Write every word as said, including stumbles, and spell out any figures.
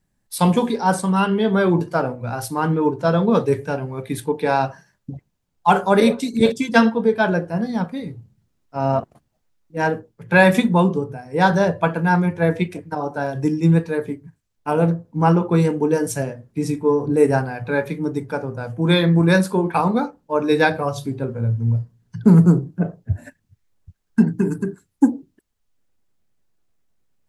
समझो कि आसमान में मैं उड़ता रहूंगा, आसमान में उड़ता रहूंगा और देखता रहूंगा किसको क्या। और और एक चीज एक चीज हमको बेकार लगता है ना यहाँ पे। आ, यार, ट्रैफिक बहुत होता है, याद है पटना में ट्रैफिक कितना होता है, दिल्ली में ट्रैफिक। अगर मान लो कोई एम्बुलेंस है, किसी को ले जाना है, ट्रैफिक में दिक्कत होता है, पूरे एम्बुलेंस को उठाऊंगा और ले जाकर हॉस्पिटल पे रख दूंगा।